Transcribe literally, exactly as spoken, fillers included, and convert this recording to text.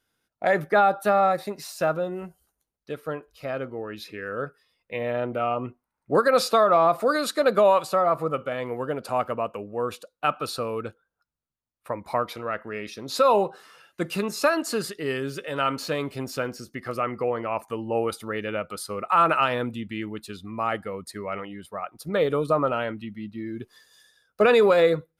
I've got, uh, I think, seven different categories here. And um, we're going to start off, we're just going to go up, start off with a bang, and we're going to talk about the worst episode from Parks and Recreation. So the consensus is, and I'm saying consensus because I'm going off the lowest rated episode on IMDb, which is my go-to. I don't use Rotten Tomatoes. I'm an IMDb dude. But anyway,